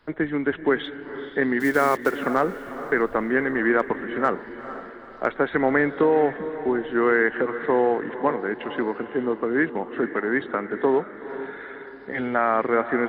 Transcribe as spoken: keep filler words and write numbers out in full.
Antes y un después en mi vida personal, pero también en mi vida profesional. Hasta ese momento, pues yo ejerzo, y bueno, de hecho sigo ejerciendo el periodismo, soy periodista ante todo, en las redacciones